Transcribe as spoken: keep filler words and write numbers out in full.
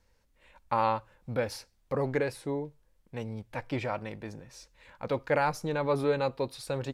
A bez progresu není taky žádný biznis. A to krásně navazuje na to, co jsem říkal